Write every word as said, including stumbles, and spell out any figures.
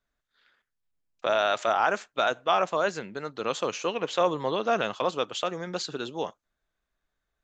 ف... فعارف بقت بعرف اوازن بين الدراسه والشغل بسبب الموضوع ده، لان خلاص بقت بشتغل يومين بس في الاسبوع.